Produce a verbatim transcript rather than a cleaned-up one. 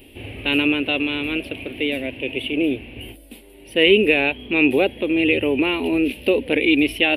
tanaman-tanaman seperti yang ada di sini, sehingga membuat pemilik rumah untuk berinisiatif